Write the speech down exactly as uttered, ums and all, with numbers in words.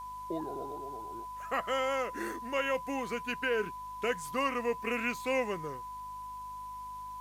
Ха-ха! Моя пузо теперь так здорово прорисовано!